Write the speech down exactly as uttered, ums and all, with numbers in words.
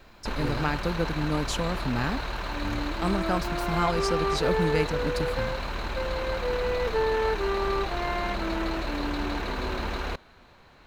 En dat maakt ook dat ik me nooit zorgen maak. De andere kant van het verhaal is dat ik dus ook niet weet waar ik naartoe ga.